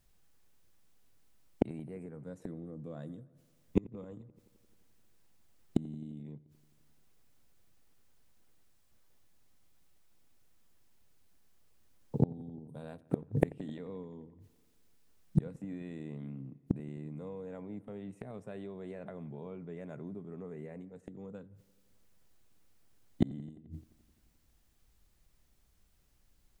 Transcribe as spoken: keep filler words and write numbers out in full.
Yo diría que los veo hace como unos dos años. Sí, dos años. Y uh, harto. Es que yo, yo así de, de no era muy familiarizado, o sea, yo veía Dragon Ball, veía Naruto, pero no veía anime así como tal. Y